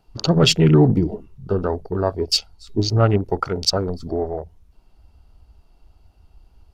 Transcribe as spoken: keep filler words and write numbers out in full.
Gotować nie lubił, dodał kulawiec, z uznaniem pokręcając głową.